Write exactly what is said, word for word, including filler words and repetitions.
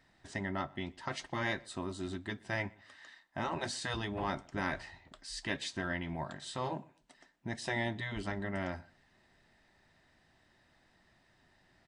thing are not being touched by it, so this is a good thing. I don't necessarily want that sketch there anymore. So next thing I'm going to do is I'm going to